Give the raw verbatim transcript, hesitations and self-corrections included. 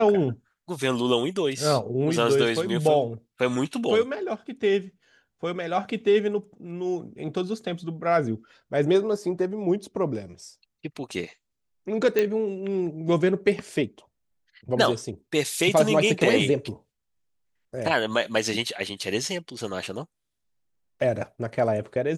um. Governo Lula um e dois. Não, um Nos e anos dois foi bom. Foi, foi muito bom. Foi o melhor que teve. Foi o melhor que teve no, no, em todos os tempos do Brasil. Mas mesmo assim teve muitos problemas. E por quê? Nunca teve um, um governo perfeito. Vamos não, dizer assim. Perfeito falo, ninguém tem. É um exemplo. É. Cara, mas, mas a, gente, a gente era exemplo, você não acha, não? Era. Naquela época era